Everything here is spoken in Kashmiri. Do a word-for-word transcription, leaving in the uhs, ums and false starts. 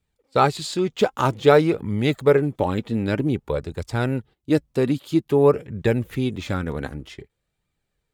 ژاسہِ سۭتۍ چھِ اتھ جایہِ میک برنی پوینٹ نرمی پٲدٕ گژھان، یتھ تٲریخی طور ڈنفی نشانہٕ ونان چھِ ۔